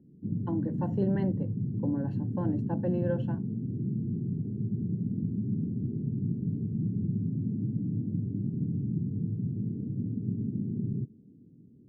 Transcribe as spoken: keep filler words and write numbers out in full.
aunque fácilmente, como la sazón está peligrosa,